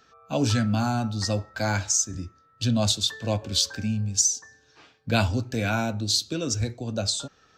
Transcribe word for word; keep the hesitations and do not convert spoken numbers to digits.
algemados ao cárcere de nossos próprios crimes, garroteados pelas recordações